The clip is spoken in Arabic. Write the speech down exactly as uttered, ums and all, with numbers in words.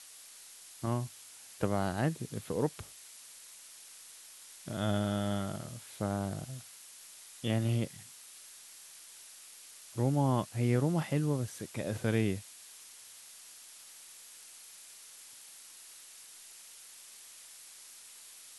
اه. طب عادي في اوروبا. آه ف يعني روما، هي روما حلوة بس كأثرية.